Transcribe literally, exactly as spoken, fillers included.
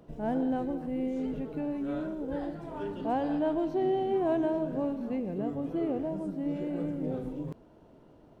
À la rosée, je cueillerai. À la rosée, à la rosée, à la rosée, à la rosée.